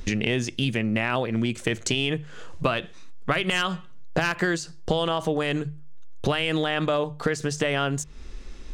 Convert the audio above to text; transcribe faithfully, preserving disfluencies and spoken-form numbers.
is even now in week fifteen. But right now, Packers pulling off a win, playing Lambeau Christmas Day on